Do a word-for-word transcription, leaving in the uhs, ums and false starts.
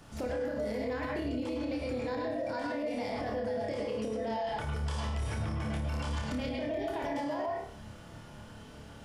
தொடர்ந்து நாட்டின் நிதிநிலைக்கு நல்லது அல்ல என பிரதமர் தெரிவித்துள்ளார்.